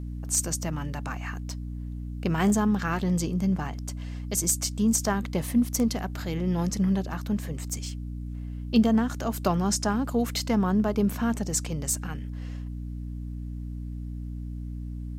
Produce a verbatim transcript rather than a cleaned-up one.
das der Mann dabei hat. Gemeinsam radeln sie in den Wald. Es ist Dienstag, der fünfzehnten April neunzehnhundertachtundfünfzig. In der Nacht auf Donnerstag ruft der Mann bei dem Vater des Kindes an.